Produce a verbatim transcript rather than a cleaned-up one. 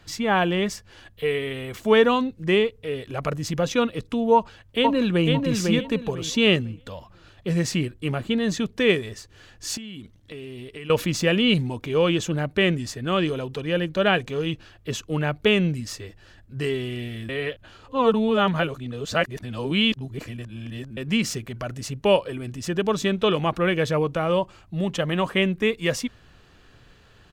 Eh, fueron de eh, la participación estuvo en el veintisiete por ciento. Es decir, imagínense ustedes, si eh, el oficialismo, que hoy es un apéndice, ¿no? Digo, la autoridad electoral, que hoy es un apéndice de Orudam, a los que le dice que participó el veintisiete por ciento, lo más probable es que haya votado mucha menos gente y así